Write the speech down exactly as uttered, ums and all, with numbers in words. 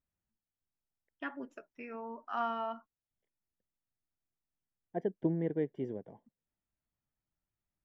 क्या पूछ सकती हो? आ, अच्छा तुम मेरे को एक चीज बताओ।